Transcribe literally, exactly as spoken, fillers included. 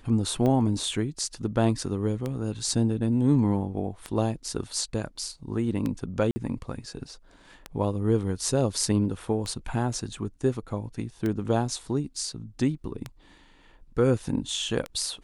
From the swarming streets to the banks of the river, there descended innumerable flights of steps leading to bathing places, while the river itself seemed to force a passage with difficulty through the vast fleets of deeply burthened ships